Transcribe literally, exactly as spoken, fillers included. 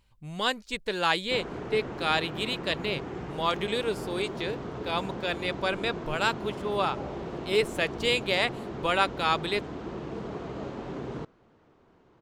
मन-चित लाइयै ते कारीगिरी कन्नै माड्यूलर रसोई च कम्म करने पर में बड़ा खुश होआ। एह् सच्चें गै बड़ा काबले-।